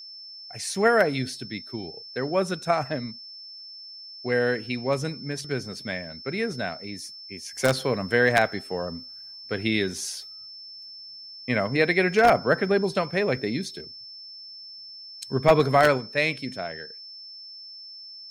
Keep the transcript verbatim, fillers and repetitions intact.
I swear I used to be cool. There was a time where he wasn't Mister Businessman, but he is now. He's he's successful, and I'm very happy for him. But he is, you know, he had to get a job. Record labels don't pay like they used to. Republic of Ireland, thank you, Tiger.